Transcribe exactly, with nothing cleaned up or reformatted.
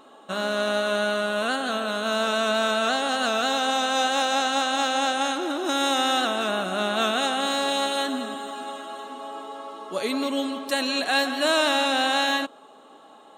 وإن رمت الأذان